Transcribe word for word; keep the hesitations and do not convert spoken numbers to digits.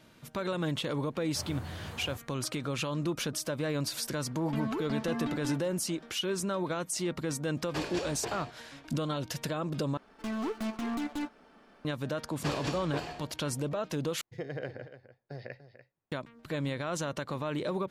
W Parlamencie Europejskim szef polskiego rządu, przedstawiając w Strasburgu priorytety prezydencji, przyznał rację prezydentowi U S A. Donald Trump domaga wydatków na obronę. Podczas debaty doszło premiera zaatakowali Europejczycy.